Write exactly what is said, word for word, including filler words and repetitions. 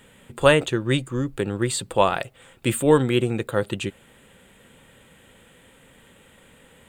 They planned to regroup and resupply before meeting the Carthaginians.